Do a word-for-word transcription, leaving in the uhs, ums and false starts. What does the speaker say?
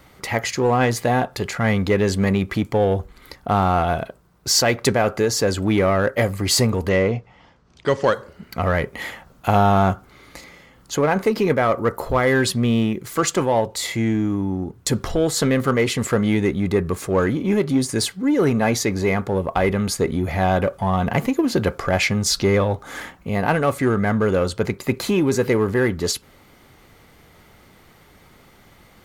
textualize that to try and get as many people uh, psyched about this as we are every single day? Go for it. All right. Uh, so what I'm thinking about requires me, first of all, to to pull some information from you that you did before. You, you had used this really nice example of items that you had on, I think it was a depression scale. And I don't know if you remember those, but the, the key was that they were very dis.